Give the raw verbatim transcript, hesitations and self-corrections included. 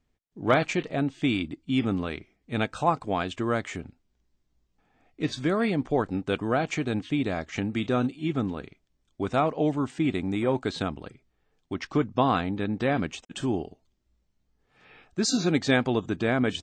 Ratchet and feed evenly in a clockwise direction. It's very important that ratchet and feed action be done evenly, without overfeeding the yoke assembly, which could bind and damage the tool. This is an example of the damage